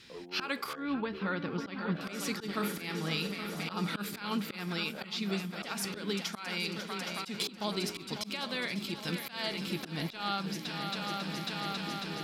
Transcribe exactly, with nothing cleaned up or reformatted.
had a crew with her that was like her, basically her family, um, her found family, and she was desperately trying to keep all these people together and keep them fed and keep them in jobs.